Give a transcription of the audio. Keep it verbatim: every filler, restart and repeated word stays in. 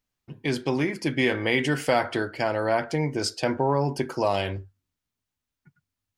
is believed to be a major factor counteracting this temporal decline.